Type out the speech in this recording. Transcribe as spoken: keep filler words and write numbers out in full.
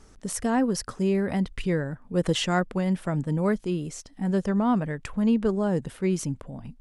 The sky was clear and pure, with a sharp wind from the northeast, and the thermometer twenty below the freezing point.